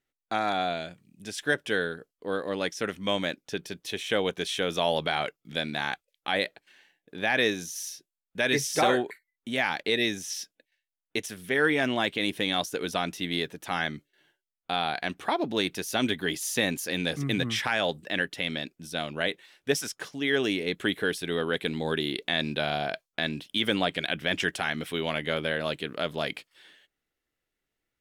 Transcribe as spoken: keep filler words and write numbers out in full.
uh, descriptor or or like sort of moment to to to show what this show's all about than that. I that is that is it's so dark. Yeah, it is. It's very unlike anything else that was on T V at the time, uh, and probably to some degree since in the mm-hmm. in the child entertainment zone. Right, this is clearly a precursor to a Rick and Morty, and uh, and even like an Adventure Time, if we want to go there, like of like